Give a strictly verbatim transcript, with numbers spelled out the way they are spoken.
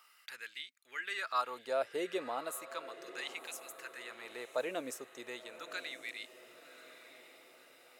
ಪಾಠದಲ್ಲಿ ಒಳ್ಳೆಯ ಆರೋಗ್ಯ ಹೇಗೆ ಮಾನಸಿಕ ಮತ್ತು ದೈಹಿಕ ಸ್ವಸ್ಥತೆಯ ಮೇಲೆ ಪರಿಣಮಿಸುತ್ತಿದೆ ಎಂದು ಕಲಿಯುವಿರಿ.